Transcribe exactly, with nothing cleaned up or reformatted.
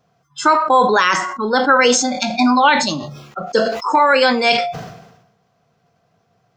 trophoblast proliferation and enlarging of the chorionic